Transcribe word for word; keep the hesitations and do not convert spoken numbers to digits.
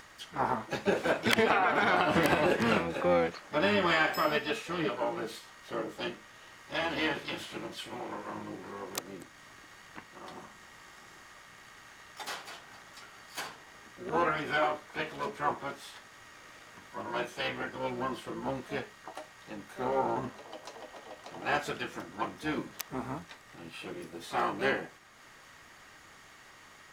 Uh-huh. Oh, good. But anyway, I thought I'd just show you all this sort of thing. And here's instruments from all around the world. I mean, uh, rotary valve, piccolo trumpets. One of my favorite old ones from Munke in Cologne. And that's a different one too. Uh-huh. I'll show you the sound there.